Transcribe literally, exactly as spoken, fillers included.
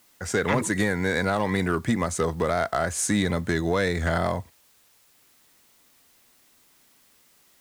I said, once again, and I don't mean to repeat myself, but I, I see in a big way how